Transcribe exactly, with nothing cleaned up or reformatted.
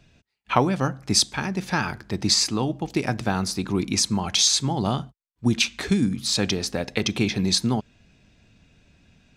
However, despite the fact that the slope of the advanced degree is much smaller, which could suggest that education is not